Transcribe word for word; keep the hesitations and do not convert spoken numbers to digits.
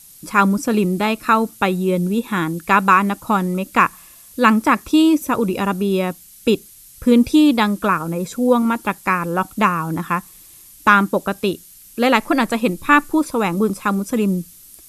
ชาวมุสลิมได้เข้าไปเยือนวิหารกาบะนครเมกกะหลังจากที่ซาอุดิอาระเบียปิดพื้นที่ดังกล่าวในช่วงมาตรการล็อกดาวน์นะคะตามปกติหลายๆคนอาจจะเห็นภาพผู้แสวงบุญชาวมุสลิม